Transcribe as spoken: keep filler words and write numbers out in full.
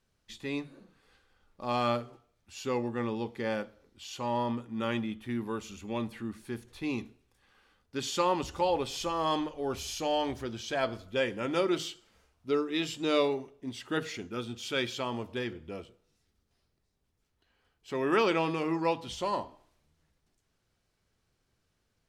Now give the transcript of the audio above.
sixteen. Uh, so we're going to look at Psalm ninety-two, verses one through fifteen. This psalm is called a psalm or song for the Sabbath day. Now notice there is no inscription. It doesn't say Psalm of David, does it? So we really don't know who wrote the psalm.